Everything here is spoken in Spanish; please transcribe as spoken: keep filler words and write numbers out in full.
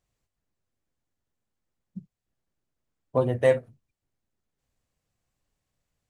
Porque te,